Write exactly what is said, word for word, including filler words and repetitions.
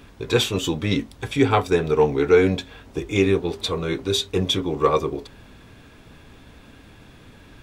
The difference will be, if you have them the wrong way round, the area will turn out this integral rather will